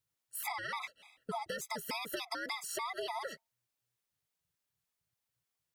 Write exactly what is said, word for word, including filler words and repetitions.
さあ、私と先生と同じ勝負よ。